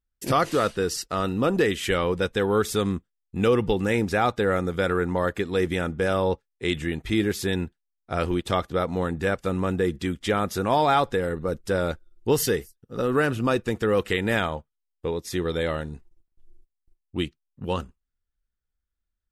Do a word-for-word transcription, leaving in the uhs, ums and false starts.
talked about this on Monday's show, that there were some notable names out there on the veteran market: Le'Veon Bell, Adrian Peterson, uh, who we talked about more in depth on Monday, Duke Johnson, all out there. But uh, we'll see. The Rams might think they're okay now, but let's see where they are in week one.